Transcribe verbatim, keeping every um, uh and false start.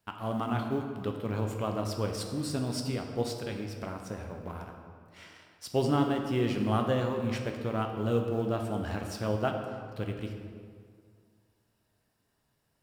a almanachu, do ktorého vkladá svoje skúsenosti a postrehy z práce hrobára. Spoznáme tiež mladého inšpektora Leopolda von Herzfelda, ktorý pri